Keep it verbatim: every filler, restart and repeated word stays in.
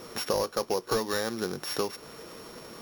install a couple of programs and it's still